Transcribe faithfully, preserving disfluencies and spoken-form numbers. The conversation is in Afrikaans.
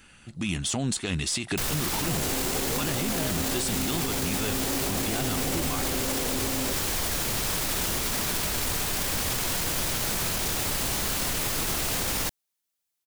By en sonskyn is seker ingegroen, maar hy het intussen heel wat nuwe Indiana opgemaak.